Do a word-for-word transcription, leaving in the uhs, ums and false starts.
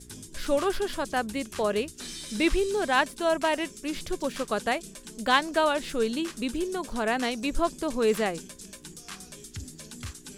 ষোড়শ শতাব্দীর পরে, বিভিন্ন রাজদরবারের পৃষ্ঠপোষকতায় গান গাওয়ার শৈলী বিভিন্ন ঘরানায় বিভক্ত হয়ে যায়।